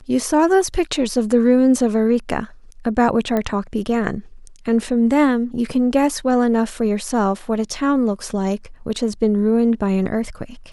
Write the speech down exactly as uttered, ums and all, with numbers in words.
You saw those pictures of the ruins of Arica, about which our talk began, and from them you can guess well enough for yourself what a town looks like which has been ruined by an earthquake.